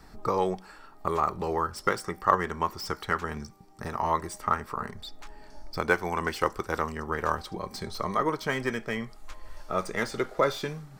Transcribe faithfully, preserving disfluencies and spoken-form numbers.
go a lot lower, especially probably the month of September and, and August time frames. So I definitely want to make sure I put that on your radar as well too. So I'm not going to change anything. Uh, to answer the question,